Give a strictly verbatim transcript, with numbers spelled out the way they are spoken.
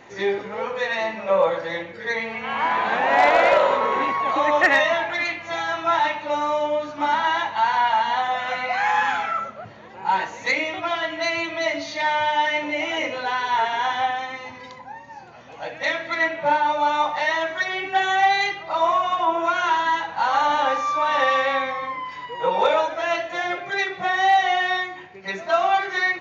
to moving in Northern Cream. Oh, every time I close my eyes, I see my name in shining lights, a different powwow every night. Oh, I, I swear the world better prepare, 'cause Northern